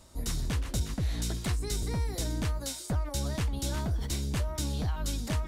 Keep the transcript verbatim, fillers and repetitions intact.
But this is it, another song will wake me up. Tell me I'll be done.